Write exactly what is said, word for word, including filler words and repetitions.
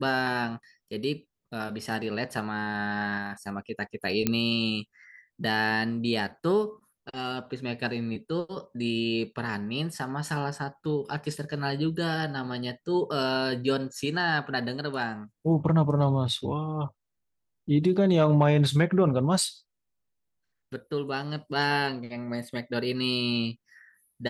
Bang. Jadi eh, bisa relate sama sama kita-kita ini. Dan dia tuh eh, Peacemaker ini tuh diperanin sama salah satu artis terkenal juga namanya tuh eh, John Cena. Pernah denger, Bang? Oh, pernah pernah Mas. Wah, ini kan yang main Smackdown kan Mas? Betul banget, Bang, yang main SmackDown ini.